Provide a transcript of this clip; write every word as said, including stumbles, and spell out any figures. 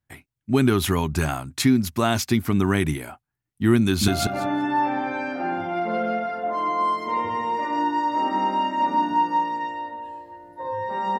Windows rolled down, tunes blasting from the radio. You're in the z- z-